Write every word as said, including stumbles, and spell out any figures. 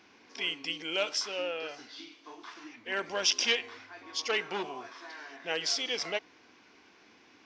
the deluxe uh, airbrush kit, straight boo-boo. Now you see this me